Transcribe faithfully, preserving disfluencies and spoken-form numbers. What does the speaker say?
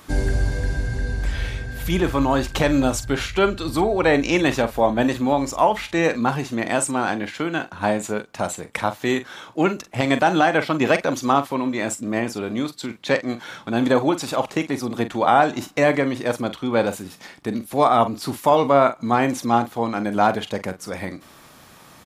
Viele von euch kennen das bestimmt so oder in ähnlicher Form. Wenn ich morgens aufstehe, mache ich mir erstmal eine schöne heiße Tasse Kaffee und hänge dann leider schon direkt am Smartphone, um die ersten Mails oder News zu checken. Und dann wiederholt sich auch täglich so ein Ritual. Ich ärgere mich erstmal drüber, dass ich den Vorabend zu faul war, mein Smartphone an den Ladestecker zu hängen.